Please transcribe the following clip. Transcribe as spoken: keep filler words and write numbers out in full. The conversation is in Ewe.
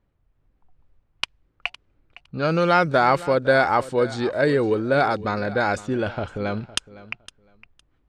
Nyɔnu la da afɔ ɖe afɔ dzi eye wòlé agbalẽ ɖe asi le xexlẽm.